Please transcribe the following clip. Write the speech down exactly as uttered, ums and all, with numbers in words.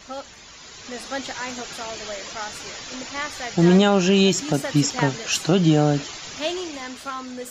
hook. There's a bunch of eye hooks all the way across here. In the past I've У меня уже есть подписка. Что делать?